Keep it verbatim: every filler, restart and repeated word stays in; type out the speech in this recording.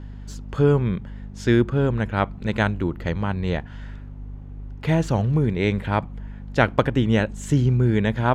เพิ่มซื้อเพิ่มนะครับในการดูดไขมันเนี่ยแค่ สองหมื่น เองครับจากปกติเนี่ย สี่หมื่น นะครับ